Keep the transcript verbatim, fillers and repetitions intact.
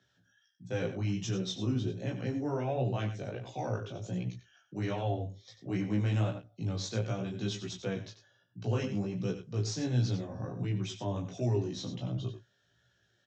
that we just lose it. And, and we're all like that at heart, I think. We all, we, we may not, you know, step out in disrespect blatantly, but, but sin is in our heart. We respond poorly sometimes